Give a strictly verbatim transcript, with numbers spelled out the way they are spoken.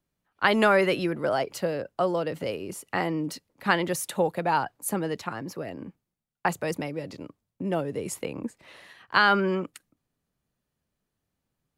I know that you would relate to a lot of these and kind of just talk about some of the times when I suppose maybe I didn't know these things. Um,